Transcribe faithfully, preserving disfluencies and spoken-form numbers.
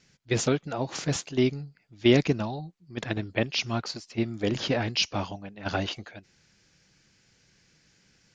Wir sollten auch festlegen, wer genau mit einem Benchmark-System welche Einsparungen erreichen können.